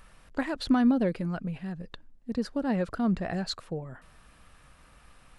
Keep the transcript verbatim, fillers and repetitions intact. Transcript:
Perhaps my mother can let me have it. It is what I have come to ask for."